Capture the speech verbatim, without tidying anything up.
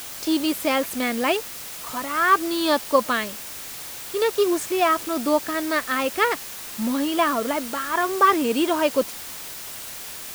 TV सेल्सम्यानलाई खराब नियतको पाएँ किनकि उसले आफ्नो दोकानमा आएका महिलाहरूलाई बारम्बार हेरिरहेको थियो।